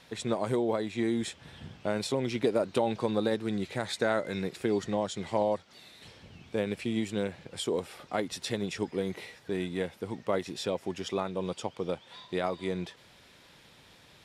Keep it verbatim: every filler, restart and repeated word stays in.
It's not I always use, and as long as you get that donk on the lead when you cast out and it feels nice and hard, then if you're using a, a sort of eight to ten inch hook link, the uh, the hook bait itself will just land on the top of the, the algae end.